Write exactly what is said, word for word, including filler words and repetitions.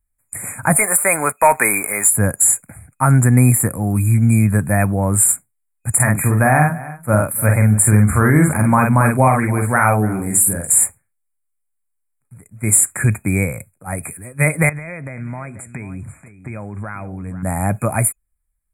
I think the thing with Bobby is that underneath it all, you knew that there was potential there for, for him to improve. And my, my worry with Raul is that this could be it. Like, there, there, there might be the old Raul in there, but I